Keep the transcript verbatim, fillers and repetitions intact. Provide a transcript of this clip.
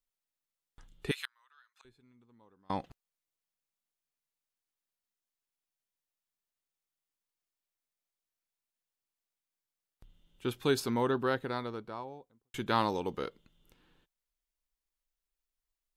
Take your motor and place it into the motor mount. Just place the motor bracket onto the dowel and push it down a little bit.